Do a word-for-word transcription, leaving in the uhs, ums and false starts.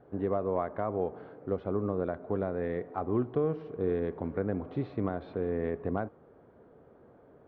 llevado a cabo los alumnos de la Escuela de Adultos, eh, comprende muchísimas eh, temáticas.